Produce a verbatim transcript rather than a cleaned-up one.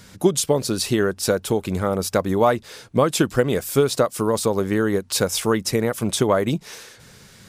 Good sponsors here at uh, Talking Harness W A. Motu Premier, first up for Ross Oliveri at uh, three ten, out from two eighty.